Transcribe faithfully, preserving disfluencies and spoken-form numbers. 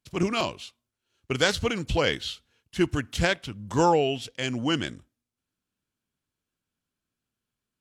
But who knows? But if that's put in place to protect girls and women,